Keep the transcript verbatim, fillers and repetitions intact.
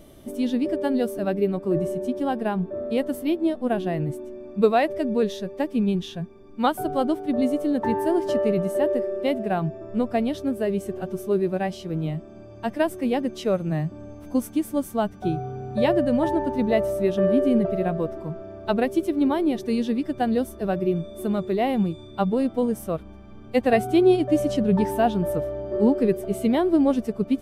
Ежевика Танлёс Эвагрин около десяти килограмм, и это средняя урожайность. Бывает как больше, так и меньше. Масса плодов приблизительно три целых четыре десятых — пять грамм, но, конечно, зависит от условий выращивания. Окраска ягод черная. Вкус кисло-сладкий. Ягоды можно потреблять в свежем виде и на переработку. Обратите внимание, что ежевика Танлёс Эвагрин – самоопыляемый, обоеполый сорт. Это растение и тысячи других саженцев, луковиц и семян вы можете купить